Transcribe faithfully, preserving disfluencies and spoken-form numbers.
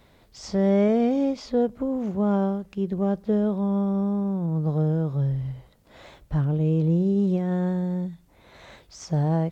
C'est ce pouvoir qui doit te rendre heureux par les liens sacrés.